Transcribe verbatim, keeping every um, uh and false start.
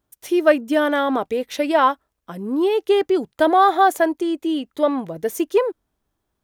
अस्थिवैद्यानाम् अपेक्षया अन्ये केऽपि उत्तमाः सन्तीति त्वं वदसि किम्?